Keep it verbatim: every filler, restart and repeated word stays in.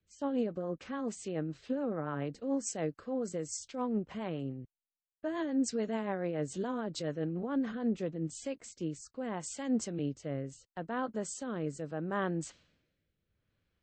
Soluble calcium fluoride also causes strong pain. Burns with areas larger than one hundred sixty square centimeters, about the size of a man's